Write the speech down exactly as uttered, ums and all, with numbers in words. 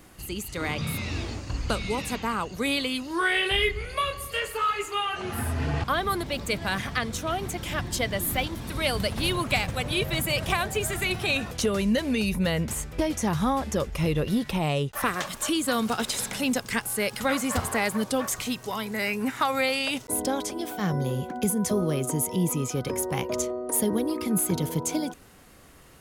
Easter eggs. But what about really, really monster-sized ones? I'm on the Big Dipper and trying to capture the same thrill that you will get when you visit County Suzuki. Join the movement. Go to heart dot co dot U K. Fab, tea's on, but I've just cleaned up cat sick. Rosie's upstairs and the dogs keep whining. Hurry! Starting a family isn't always as easy as you'd expect. So when you consider fertility...